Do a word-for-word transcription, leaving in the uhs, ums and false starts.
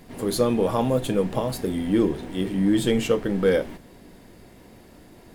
For example, how much you know pasta you use. If you're using shopping bag,